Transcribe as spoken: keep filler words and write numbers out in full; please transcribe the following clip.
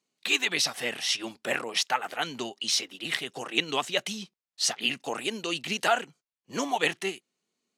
¿Qué debes hacer si un perro está ladrando y se dirige corriendo hacia ti? Salir corriendo y gritar. No moverte